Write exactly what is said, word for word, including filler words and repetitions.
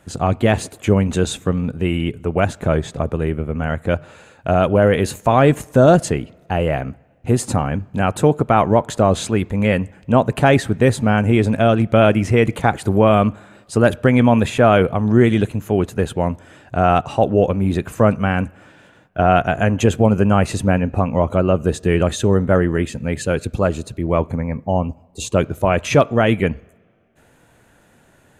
Our guest joins us from the, the west coast, I believe, of America, uh, where it is five thirty a.m. his time. Now, talk about rock stars sleeping in. Not the case with this man. He is an early bird. He's here to catch the worm. So let's bring him on the show. I'm really looking forward to this one. Uh, Hot Water Music frontman, uh, and just one of the nicest men in punk rock. I love this dude. I saw him very recently, so it's a pleasure to be welcoming him on to Stoke the Fire. Chuck Ragan.